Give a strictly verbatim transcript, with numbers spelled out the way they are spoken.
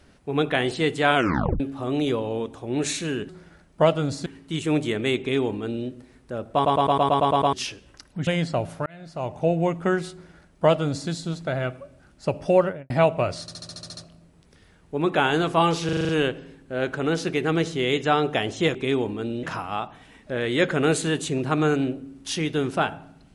我们感谢家人、朋友、同事、弟兄姐妹给我们的帮帮帮帮帮帮持。We thank our friends, our co-workers, brothers and sisters that have supported and helped us. 我们感恩的方式是，呃，可能是给他们写一张感谢给我们卡，呃，也可能是请他们吃一顿饭。